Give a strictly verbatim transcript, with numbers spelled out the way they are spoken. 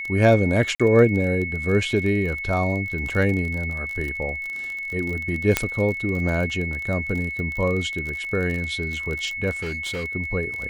We have an extraordinary diversity of talent and training in our people. It would be difficult to imagine a company composed of experiences which differed so completely.